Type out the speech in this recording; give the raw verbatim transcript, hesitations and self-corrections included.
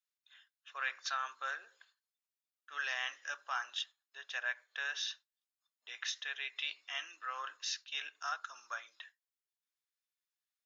For example, to land a punch, the character's dexterity and brawl skill are combined.